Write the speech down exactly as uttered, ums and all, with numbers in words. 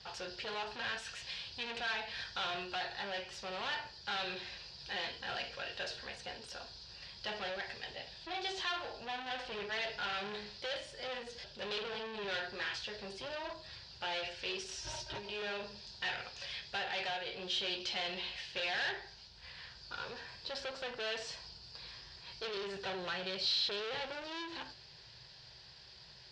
Lots of peel-off masks you can try, um, but I like this one a lot, um, and I like what it does for my skin, so definitely recommend it. And I just have one more favorite. Um, this is the Maybelline New York Master Conceal by Face Studio. I don't know, but I got it in shade ten Fair. Um, just looks like this. It is the lightest shade, I believe.